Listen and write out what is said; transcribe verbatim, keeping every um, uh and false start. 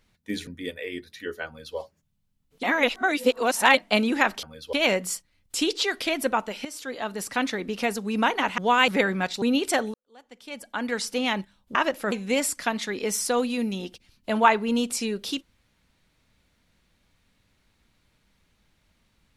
these would be an aid to your family as well. And you have kids, teach your kids about the history of this country, because we might not have why very much. We need to let the kids understand have it for this country is so unique and why we need to keep